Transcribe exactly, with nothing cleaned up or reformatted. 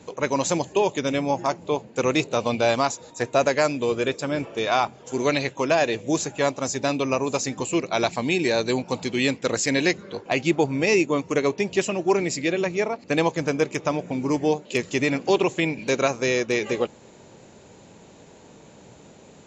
Reconocemos todos que tenemos actos terroristas donde además se está atacando derechamente a furgones escolares, buses que van transitando en la ruta cinco Sur, a la familia de un constituyente recién electo, a equipos médicos en Curacautín, que eso no ocurre ni siquiera en las guerras. Tenemos que entender que estamos con grupos que, que tienen otro fin detrás de... de, de